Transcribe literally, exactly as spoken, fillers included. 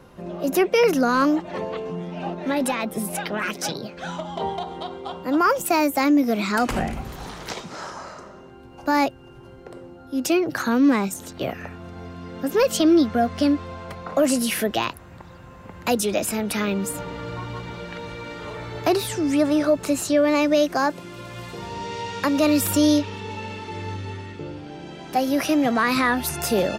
Is your beard long? My dad's is scratchy. My mom says I'm a good helper. But you didn't come last year. Was my chimney broken? Or did you forget? I do that sometimes. I just really hope this year when I wake up, I'm gonna see that you came to my house too.